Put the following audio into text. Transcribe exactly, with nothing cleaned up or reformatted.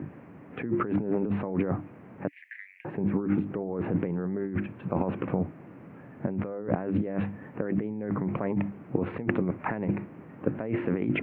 Two prisoners and a soldier had since Rufus Dawes had been removed to the hospital, and though as yet there had been no complaint or symptom of panic, the face of each